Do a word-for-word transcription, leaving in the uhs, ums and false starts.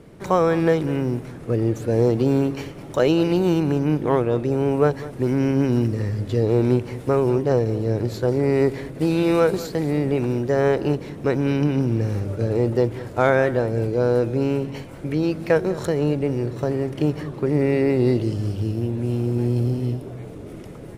والفريقين من عرب ومن نجم مولاي صل وسلم دائما أبدا على حبيبك خير الخلق كلهم.